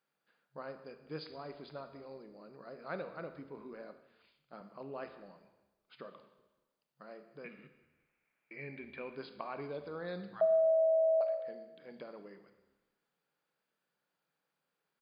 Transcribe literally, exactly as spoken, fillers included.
right? That this life is not the only one, right? I know I know people who have um, a lifelong struggle, right? That mm-hmm. end until this body that they're in and, and done away with.